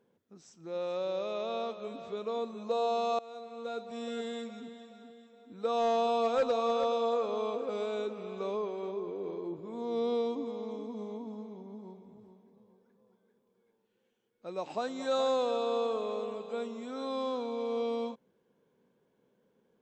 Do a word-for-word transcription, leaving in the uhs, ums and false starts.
استغفر الله الذي لا إله إلا هو الحي القيوم